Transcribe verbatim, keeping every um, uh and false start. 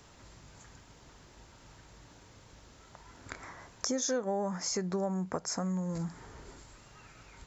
тяжело седому пацану